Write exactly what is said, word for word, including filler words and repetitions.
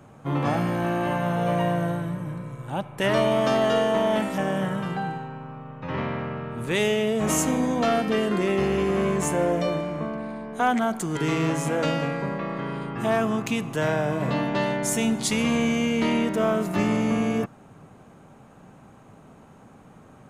A terra vê sua beleza, a natureza é o que dá sentido à vida.